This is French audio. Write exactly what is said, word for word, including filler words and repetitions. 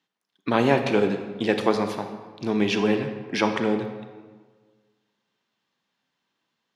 Marié à Claude, il a trois enfants, nommés Joël, Jean-Claude.